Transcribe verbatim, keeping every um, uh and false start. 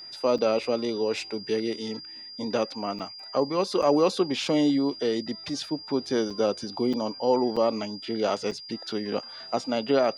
his father actually rushed to bury him in that manner. I will be also I will also be showing you uh, the peaceful protest that is going on all over Nigeria as I speak to you. As Nigeria